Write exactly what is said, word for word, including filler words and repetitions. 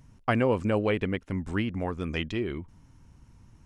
I know of no way to make them breed more than they do.